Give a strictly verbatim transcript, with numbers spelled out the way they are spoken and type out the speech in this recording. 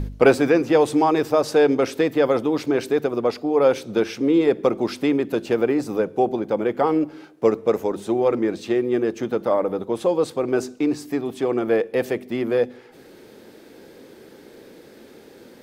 Presidenti Osmani tha se mbështetja vazhdueshme e Shteteve të Bashkuara është dëshmi e përkushtimit të qeverisë dhe popullit amerikan për të përforcuar mirëqenien e qytetarëve të Kosovës përmes institucioneve efektive